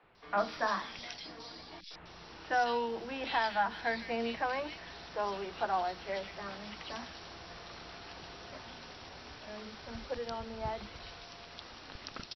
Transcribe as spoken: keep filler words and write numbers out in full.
outside. So we have a hurricane coming, so we put all our chairs down and stuff. And I'm just going to put it on the edge.